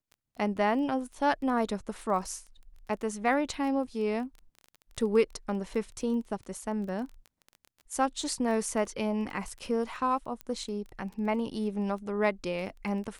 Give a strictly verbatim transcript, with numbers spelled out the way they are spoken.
And then on the third night of the frost, at this very time of year, to wit on the fifteenth of December, such a snow set in as killed half of the sheep and many even of the red deer and the